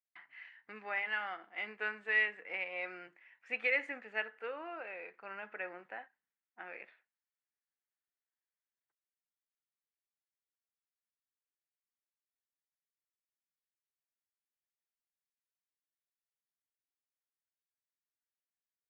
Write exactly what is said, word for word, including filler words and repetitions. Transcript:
Bueno, entonces, em, si quieres empezar tú, eh, con una pregunta. A ver.